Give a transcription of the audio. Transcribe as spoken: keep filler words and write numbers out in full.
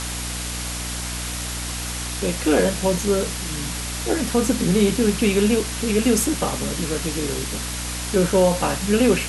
对，个人投资，嗯，个人投资比例就就一个六就一个六四法则，就是说这个有一个，就是说百分之六十